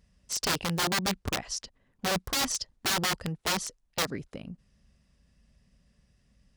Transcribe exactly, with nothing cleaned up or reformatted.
is taken, they will be pressed. When pressed, they will confess everything.